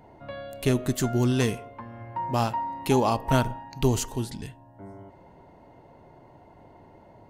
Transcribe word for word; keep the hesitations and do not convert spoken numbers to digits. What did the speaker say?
কেউ কিছু বললে বা কেউ আপনার দোষ খুঁজলে।